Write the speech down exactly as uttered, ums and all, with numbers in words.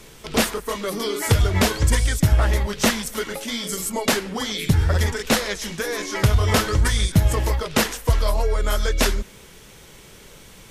Buster from the hood selling wolf tickets. I hang with G's, flipping keys and smoking weed. I get the cash, you dash, you never learn to read. So fuck a bitch, fuck a hoe, and I let you